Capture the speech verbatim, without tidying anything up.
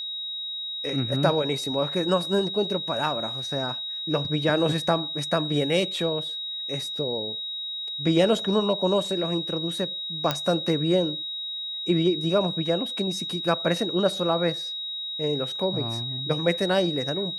Eh, está Ujú. buenísimo. Es que no, no encuentro palabras. O sea, los villanos están, están bien hechos. Esto, villanos que uno no conoce los introduce bastante bien. Y vi- digamos, villanos que ni siquiera aparecen una sola vez en los cómics. Ah, Los meten ahí y les dan un